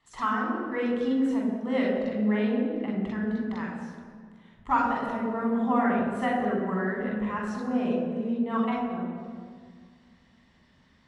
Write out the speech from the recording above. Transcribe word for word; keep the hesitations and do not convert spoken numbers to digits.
Time great kings have lived and reigned and turned to dust. Prophets have grown hoary, said their word, and passed away, leaving no echo.